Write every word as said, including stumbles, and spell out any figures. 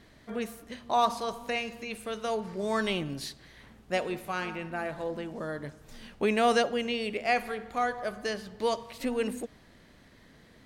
We also thank thee for the warnings that we find in thy holy word. We know that we need every part of this book to inform